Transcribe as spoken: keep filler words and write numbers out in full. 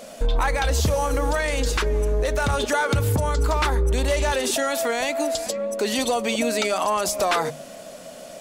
I gotta show them the range. They thought I was driving a foreign car. Do they got insurance for ankles? Cause you gon' be using your OnStar.